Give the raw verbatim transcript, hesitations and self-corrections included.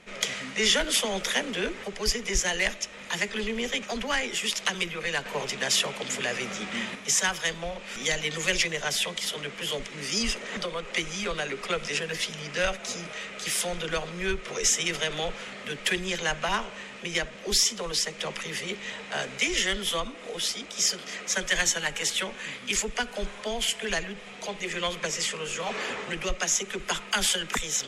Les jeunes sont en train de proposer des alertes avec le numérique. On doit juste améliorer la coordination, comme vous l'avez dit. Et ça, vraiment, il y a les nouvelles générations qui sont de plus en plus vives. Dans notre pays, on a le club des jeunes filles leaders qui, qui font de leur mieux pour essayer vraiment de tenir la barre. Mais il y a aussi dans le secteur privé euh, des jeunes hommes aussi qui se, s'intéressent à la question. Il ne faut pas qu'on pense que la lutte contre les violences basées sur le genre ne doit passer que par un seul prisme.